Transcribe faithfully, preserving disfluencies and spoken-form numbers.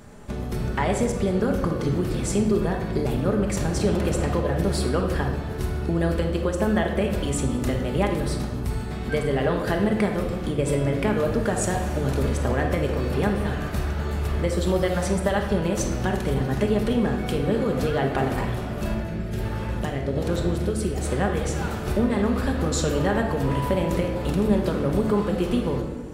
A ese esplendor contribuye, sin duda, la enorme expansión que está cobrando su lonja, un auténtico estandarte y sin intermediarios. Desde la lonja al mercado y desde el mercado a tu casa o a tu restaurante de confianza. De sus modernas instalaciones parte la materia prima que luego llega al paladar. Para todos los gustos y las edades, una lonja consolidada como referente en un entorno muy competitivo